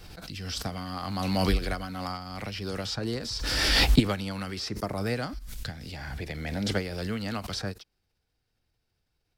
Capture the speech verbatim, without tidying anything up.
I jo estava amb el mòbil gravant a la regidora Sallés i venia una bici per darrere, que ja evidentment ens veia de lluny, eh, en el passeig.